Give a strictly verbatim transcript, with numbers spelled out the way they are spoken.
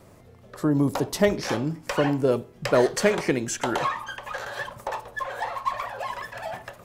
to remove the tension from the belt tensioning screw.